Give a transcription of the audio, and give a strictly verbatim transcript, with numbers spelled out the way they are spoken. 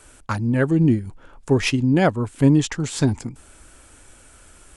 I never knew, for she never finished her sentence.